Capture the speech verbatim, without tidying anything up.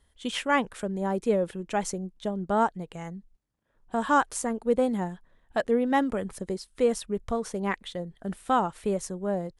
She shrank from the idea of addressing John Barton again. Her heart sank within her at the remembrance of his fierce repulsing action and far fiercer words.